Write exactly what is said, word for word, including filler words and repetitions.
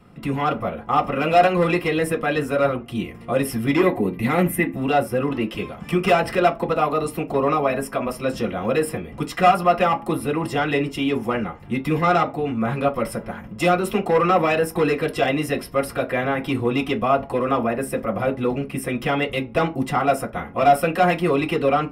त्योहार पर आप रंगारंग होली खेलने से पहले जरा रुकिए और इस वीडियो को ध्यान से पूरा जरूर देखिएगा, क्योंकि आजकल आपको पता होगा दोस्तों कोरोना वायरस का मसला चल रहा है और ऐसे में कुछ खास बातें आपको जरूर जान लेनी चाहिए, वरना ये त्योहार आपको महंगा पड़ सकता है। जी हाँ दोस्तों, कोरोना वायरस को लेकर चाइनीज एक्सपर्ट्स का कहना है कि होली के बाद कोरोना वायरस से प्रभावित लोगों की संख्या में एकदम उछाल आ सकता है और आशंका है कि होली के दौरान